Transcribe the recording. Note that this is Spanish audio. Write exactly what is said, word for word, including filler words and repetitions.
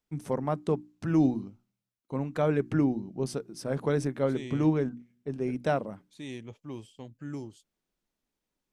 en formato plug, con un cable plug. ¿Vos sabés cuál es el cable sí. plug? El, el de guitarra. Sí, los plus, son plus.